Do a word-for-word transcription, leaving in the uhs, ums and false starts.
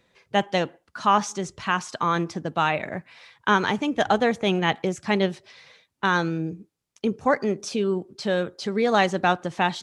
that the cost is passed on to the buyer. Um, I think the other thing that is kind of um, important to to to realize about the fashion